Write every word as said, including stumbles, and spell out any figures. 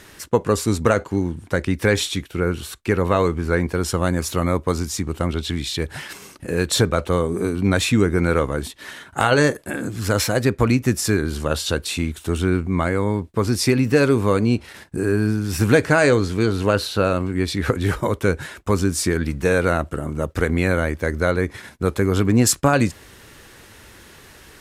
po prostu z braku takiej treści, które skierowałyby zainteresowanie w stronę opozycji, bo tam rzeczywiście trzeba to na siłę generować. Ale w zasadzie politycy, zwłaszcza ci, którzy mają pozycję liderów, oni zwlekają, zwłaszcza jeśli chodzi o tę pozycję lidera, prawda, premiera i tak dalej, do tego, żeby nie spalić.